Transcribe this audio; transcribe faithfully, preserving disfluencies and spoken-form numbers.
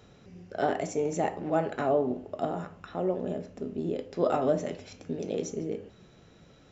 uh as in it's like one hour uh how long we have to be here two hours and fifteen minutes is it